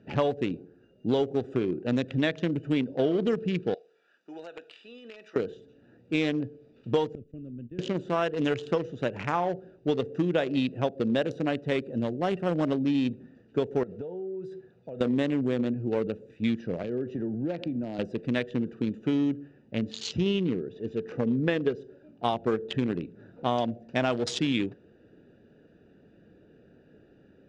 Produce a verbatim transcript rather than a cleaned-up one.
healthy, local food, and the connection between older people who will have a keen interest in both from the medicinal side and their social side. How will the food I eat help the medicine I take and the life I want to lead go forward? Those are the men and women who are the future. I urge you to recognize the connection between food and seniors is a tremendous opportunity. Um, and I will see you